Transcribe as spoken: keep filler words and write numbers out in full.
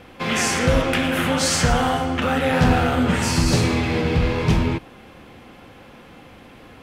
He's looking for somebody else.